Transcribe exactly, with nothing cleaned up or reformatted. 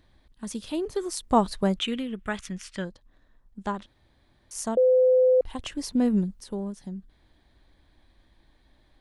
As he came to the spot where Julie Le Breton stood, that sudden, impetuous movement towards him.